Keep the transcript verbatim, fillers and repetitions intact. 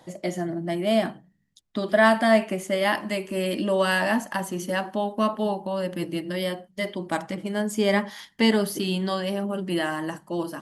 Es- Esa no es la idea. Tú trata de que sea, de que lo hagas, así sea poco a poco, dependiendo ya de tu parte financiera, pero sí no dejes olvidadas las cosas.